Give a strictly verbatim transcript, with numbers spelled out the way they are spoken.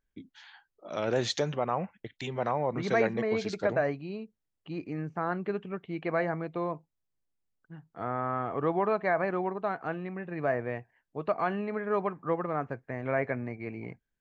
Resistance बनाऊं, एक team बनाऊं और देखिए उनसे भाई, लड़ने इसमें की एक कोशिश दिक्कत करूं। आएगी कि इंसान के तो चलो ठीक है भाई, हमें तो रोबोट का क्या है भाई, रोबोट को तो अनलिमिटेड रिवाइव है। वो तो अनलिमिटेड रोबोट रोबोट बना सकते हैं लड़ाई करने के लिए।